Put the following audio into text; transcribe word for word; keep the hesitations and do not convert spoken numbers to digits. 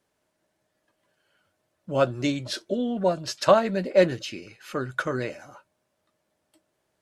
One needs all one's time and energy for a career.